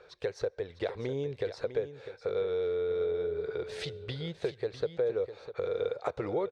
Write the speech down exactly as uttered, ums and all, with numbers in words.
qu'elle s'appelle Garmin, qu'elle s'appelle euh, Fitbit, qu'elle s'appelle euh, Apple Watch.